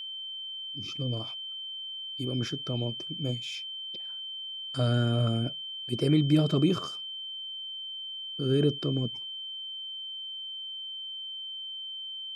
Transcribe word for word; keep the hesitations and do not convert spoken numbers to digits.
مش لونها أحمر، يبقى مش الطماطم. ماشي. آه بيتعمل بيها طبيخ غير الطماطم.